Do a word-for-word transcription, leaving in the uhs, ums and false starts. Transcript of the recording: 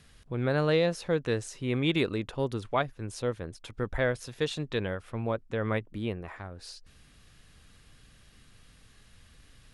When Menelaus heard this, he immediately told his wife and servants to prepare sufficient dinner from what there might be in the house.